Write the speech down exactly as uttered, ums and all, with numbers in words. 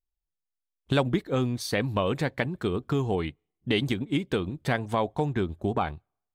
Lòng biết ơn sẽ mở ra cánh cửa cơ hội để những ý tưởng tràn vào con đường của bạn.